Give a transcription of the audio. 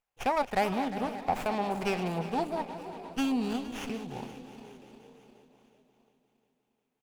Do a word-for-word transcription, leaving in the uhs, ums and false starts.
Сначала тройной взрост по самому древнему дубу и ничего.